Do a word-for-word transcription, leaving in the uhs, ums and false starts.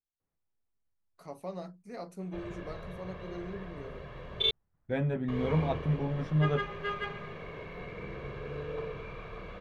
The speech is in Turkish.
Kafa nakli atın bulunuşu. Ben kafa nakli bölümünü bilmiyorum. Ben de bilmiyorum. Atın bulunuşunda da